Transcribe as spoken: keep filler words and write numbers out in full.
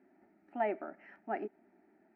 flavor. What you